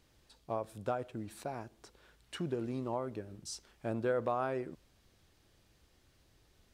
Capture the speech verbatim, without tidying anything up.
of dietary fat to the lean organs, and thereby